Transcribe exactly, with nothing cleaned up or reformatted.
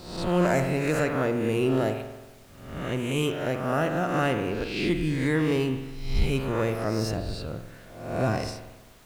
one I think is like my main, like, my main, like, my, not my main, but your, your main takeaway from this episode. Guys,